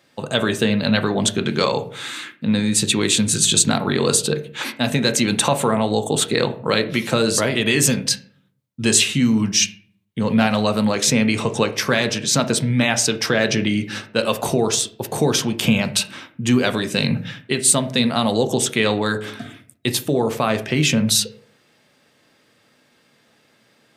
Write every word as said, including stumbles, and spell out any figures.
everything and everyone's good to go. And in these situations, it's just not realistic. And I think that's even tougher on a local scale, right? Because right. it isn't this huge, you know, nine eleven like Sandy Hook like tragedy. It's not this massive tragedy that of course, of course we can't do everything. It's something on a local scale where it's four or five patients